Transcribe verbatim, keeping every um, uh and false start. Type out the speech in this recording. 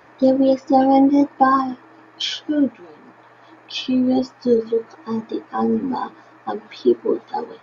They were surrounded by children, curious to look at the animals and people that way.